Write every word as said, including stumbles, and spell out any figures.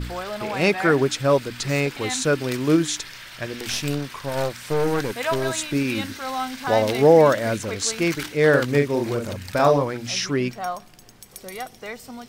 The anchor which held the tank was suddenly loosed, and the machine crawled forward at full really speed, while a roar as of escaping air mingled with a bellowing shriek. So, yep, there's some